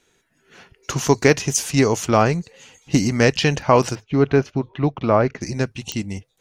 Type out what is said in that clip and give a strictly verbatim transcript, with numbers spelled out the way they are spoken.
To forget his fear of flying, he imagined how the stewardess would look like in a bikini.